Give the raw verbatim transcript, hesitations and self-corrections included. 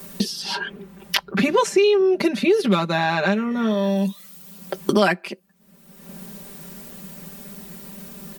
People seem confused about that. I don't know. Look,